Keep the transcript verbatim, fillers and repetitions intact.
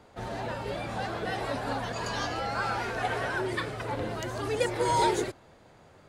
Wie l'éponge.